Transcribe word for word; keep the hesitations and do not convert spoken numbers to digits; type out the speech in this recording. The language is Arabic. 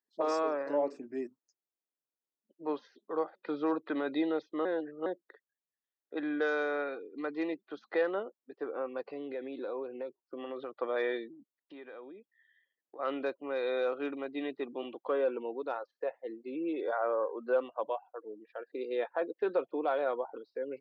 بس اه تقعد يعني في البيت. بص، رحت زرت مدينة اسمها هناك ال- مدينة توسكانا، بتبقى مكان جميل أوي هناك، في مناظر طبيعية كتير أوي. وعندك م- غير مدينة البندقية اللي موجودة على الساحل دي، ع- قدامها بحر ومش عارف ايه، هي حاجة تقدر تقول عليها بحر بس هي مش